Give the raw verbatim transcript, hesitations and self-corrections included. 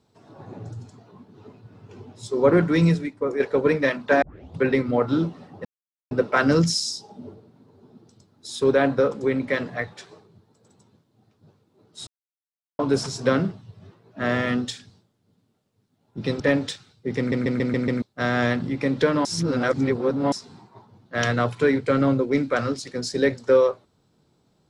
So what we're doing is we, we're covering the entire building model in the panels so that the wind can act. So now this is done, and you can tent, you can, can, can, can, can and you can turn on and after you turn on the wind panels, you can select the